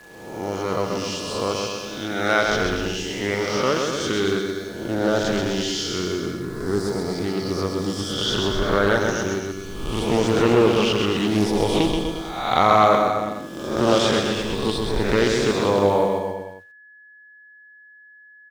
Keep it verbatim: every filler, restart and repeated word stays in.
Może robisz coś inaczej niż większość, czy inaczej niż powiedzmy zawodnicy z naszego kraju, którzy może trenują troszkę w inny sposób, a masz jakieś po prostu podejście do